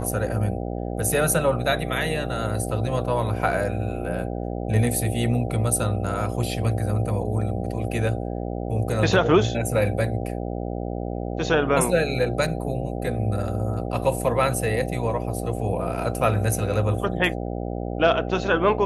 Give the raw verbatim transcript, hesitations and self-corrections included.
سرقها منه. بس هي مثلا لو البتاعة دي معايا انا هستخدمها طبعا لحقق ال- اللي نفسي فيه. ممكن مثلا اخش بنك زي ما انت بقول بتقول كده، ممكن تسرق أضرب- ممكن فلوس. اسرق البنك. تسرق اسرق البنك. ال- البنك، وممكن آه، اكفر بقى عن سيئاتي واروح اصرفه، ادفع للناس الغلابه تروح الفلوس. تحج. لا، تسرق البنك